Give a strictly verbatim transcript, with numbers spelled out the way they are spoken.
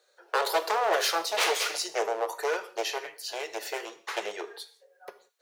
Entre-temps, un chantier construisit des remorqueurs, des chalutiers, des ferrys et des yachts.